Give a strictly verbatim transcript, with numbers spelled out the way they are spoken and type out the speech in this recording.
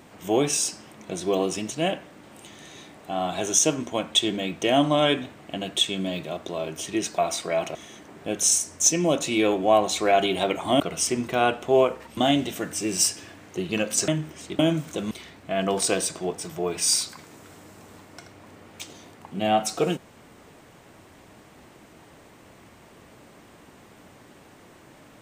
voice as well as internet. Uh, has a seven point two meg download and a two meg upload, so it is class router. It's similar to your wireless router you'd have at home. Got a SIM card port. Main difference is the unit support and also supports a voice. Now it's got a